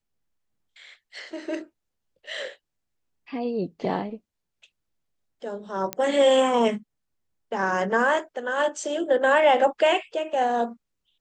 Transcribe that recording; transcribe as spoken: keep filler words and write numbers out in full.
Hay gì trời. Trùng hợp quá ha. Trời, nói tôi nói xíu nữa nói ra gốc gác chắc ờ,